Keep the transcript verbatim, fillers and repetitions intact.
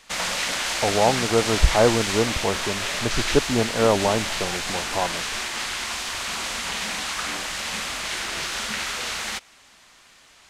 Along the river's highland rim portion, Mississippian-era limestone is more common.